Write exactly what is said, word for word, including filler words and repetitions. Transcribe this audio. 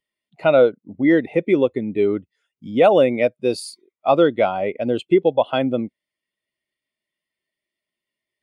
kind of weird hippie looking dude yelling at this other guy, and there's people behind them.